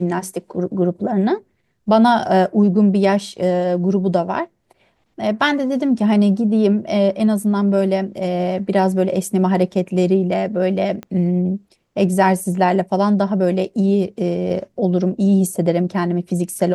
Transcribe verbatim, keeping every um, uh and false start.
jimnastik gruplarına. Bana e, uygun bir yaş e, grubu da var. E, Ben de dedim ki hani gideyim, e, en azından böyle e, biraz böyle esneme hareketleriyle böyle mm, egzersizlerle falan daha böyle iyi e, olurum, iyi hissederim kendimi fiziksel